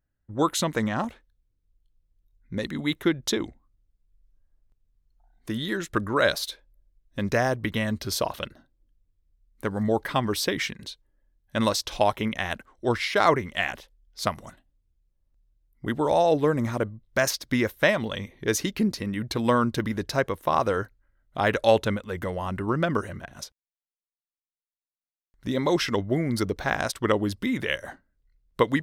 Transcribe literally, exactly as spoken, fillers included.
work something out? Maybe we could too. The years progressed, and Dad began to soften. There were more conversations, and less talking at or shouting at someone. We were all learning how to best be a family as he continued to learn to be the type of father I'd ultimately go on to remember him as. The emotional wounds of the past would always be there, but we